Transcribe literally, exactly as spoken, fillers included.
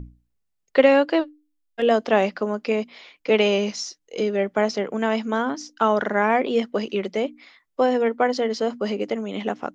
Creo que la otra vez como que querés eh, ver para hacer una vez más, ahorrar y después irte, puedes ver para hacer eso después de que termines la fac.